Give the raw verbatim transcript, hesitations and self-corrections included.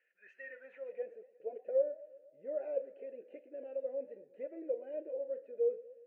The state of Israel against Islamic terror, you're advocating kicking them out of their homes and giving the land over to those